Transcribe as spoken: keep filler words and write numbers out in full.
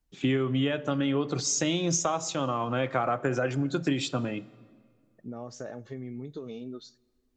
Filme é também outro sensacional, né, cara? Apesar de muito triste também. Nossa, é um filme muito lindo.